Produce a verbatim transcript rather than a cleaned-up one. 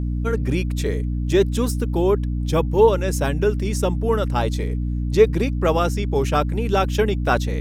પણ ગ્રીક છે, જે ચુસ્ત કોટ, ઝભ્ભો અને સેન્ડલથી સંપૂર્ણ થાય છે, જે ગ્રીક પ્રવાસી પોશાકની લાક્ષણિકતા છે.